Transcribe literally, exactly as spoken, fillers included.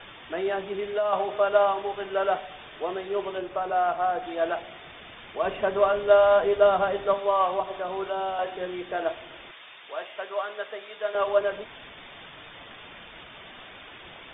من يهده الله فلا مضل له ومن يضلل فلا هادي له وأشهد أن لا إله إلا الله وحده لا شريك له وأشهد أن سيدنا ونبينا